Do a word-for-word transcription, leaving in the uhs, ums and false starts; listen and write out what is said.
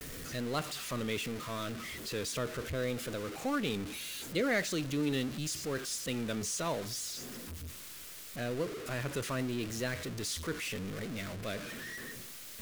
and left Funimation Con to start preparing for the recording, they were actually doing an esports thing themselves. Uh, what, I have to find the exact description right now, but